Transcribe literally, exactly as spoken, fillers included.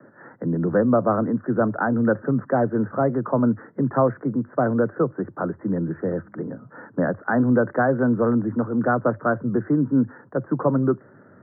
Ende November waren insgesamt hundertfünf Geiseln freigekommen, im Tausch gegen zweihundertvierzig palästinensische Häftlinge. Mehr als hundert Geiseln sollen sich noch im Gazastreifen befinden. Dazu kommen möglicherweise